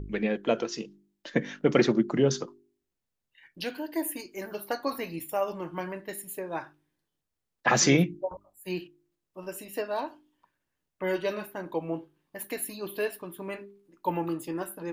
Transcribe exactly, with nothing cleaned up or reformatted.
venía el plato así. Me pareció muy curioso. Yo creo que sí, en los tacos de guisado normalmente sí se da. ¿Ah, En sí? México sí, o sea, sí se da, pero ya no es tan común. Es que sí, ustedes consumen, como mencionaste,